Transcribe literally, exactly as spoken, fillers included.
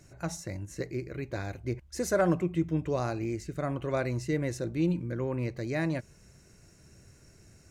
assenze e ritardi. Se saranno tutti puntuali, si faranno trovare insieme Salvini, Meloni e Tajani.